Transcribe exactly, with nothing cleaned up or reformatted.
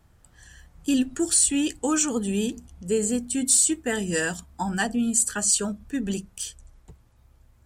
Il poursuit aujourd'hui des études supérieures en administration publique.